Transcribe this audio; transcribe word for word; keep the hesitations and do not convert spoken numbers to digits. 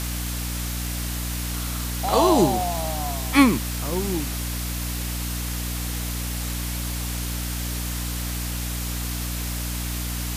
Oh. Mm. Oh.